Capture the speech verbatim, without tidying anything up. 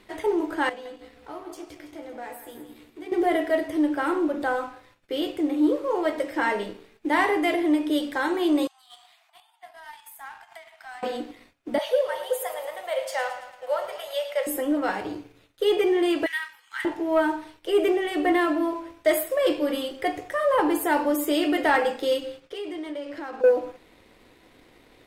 कथन मुखारी अवजठ कथन बासी, दिन भर करथन काम बुता, पेट नहीं होवत खाली, दार दरहन के कामे नहीं, नहीं लगाए साग तरकारी, दही मही संग नन मिर्चा, गोंद लिए कर संगवारी, के दिन ले बनाबो मालपुआ, के दिन ले बनाबो तस्मय पुरी, कतकाला बिसाबो सेब दाल के, के दिन ले खाबो